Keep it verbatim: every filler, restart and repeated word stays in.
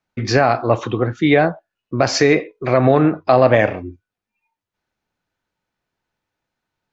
Qui va realitzar la fotografia va ser Ramon Alabern.